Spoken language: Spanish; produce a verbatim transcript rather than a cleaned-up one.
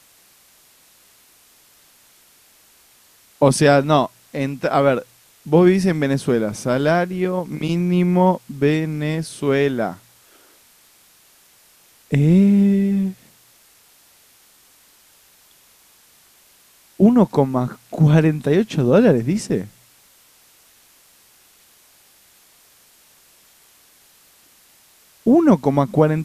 O sea, no. ent- a ver, vos vivís en Venezuela. Salario mínimo Venezuela. Eh, uno coma cuarenta y ocho dólares, dice. uno coma cuarenta